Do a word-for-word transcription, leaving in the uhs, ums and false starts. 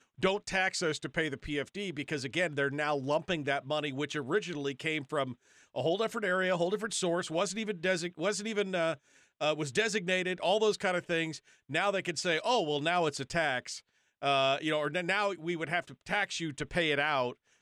don't tax us to pay the P F D because, again, they're now lumping that money, which originally came from a whole different area, a whole different source, wasn't even desi- wasn't even uh, uh, was designated, all those kind of things. Now they could say, oh, well, now it's a tax, uh, you know, or now we would have to tax you to pay it out.